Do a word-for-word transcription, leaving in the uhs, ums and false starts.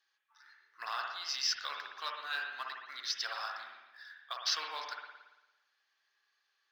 V mládí získal důkladné humanitní vzdělání a absolvoval tak